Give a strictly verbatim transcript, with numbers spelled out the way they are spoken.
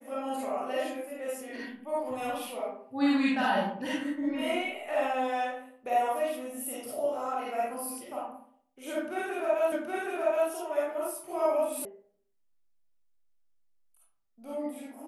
vraiment le choix. Là, je le fais parce qu'il faut qu'on ait un choix. Oui, oui, pareil. Mais, euh, ben, en fait, je me dis, c'est trop rare les vacances aussi. Enfin, je peux ne pas, je peux ne pas partir en vacances pour avoir du soleil. Donc, du coup,